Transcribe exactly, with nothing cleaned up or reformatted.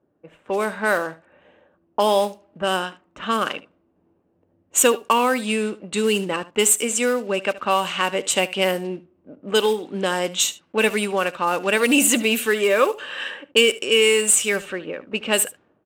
for her all the time. So are you doing that? This is your wake-up call, habit check-in, little nudge, whatever you want to call it, whatever it needs to be for you. It is here for you because